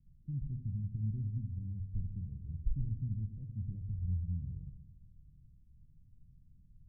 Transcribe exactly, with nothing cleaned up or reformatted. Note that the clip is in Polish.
Tym przeciwnikiem rozrzucenia sportowego, które się w ostatnich latach rozwinęło.